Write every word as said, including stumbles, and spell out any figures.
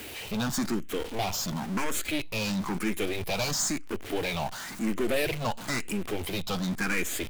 Innanzitutto, Massimo, Boschi è in conflitto di interessi oppure no? Il governo è in conflitto di interessi